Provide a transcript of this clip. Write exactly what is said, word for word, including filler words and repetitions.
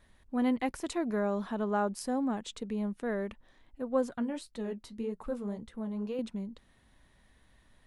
When an Exeter girl had allowed so much to be inferred, it was understood to be equivalent to an engagement.